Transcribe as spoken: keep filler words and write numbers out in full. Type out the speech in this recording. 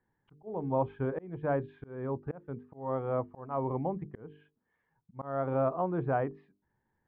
De column was uh, enerzijds uh, heel treffend voor, uh, voor een oude romanticus, maar uh, anderzijds